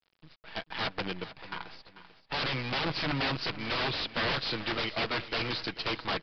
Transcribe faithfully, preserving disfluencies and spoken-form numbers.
ha happened in the past. Having months and months of no sparks and doing other things to take my